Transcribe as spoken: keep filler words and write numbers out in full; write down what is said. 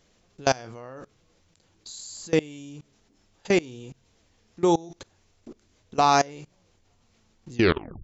never say he look like you.